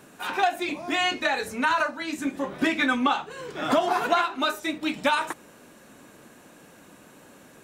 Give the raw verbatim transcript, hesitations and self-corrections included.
Because he big, that is not a reason for bigging him up. Don't Flop must think we dox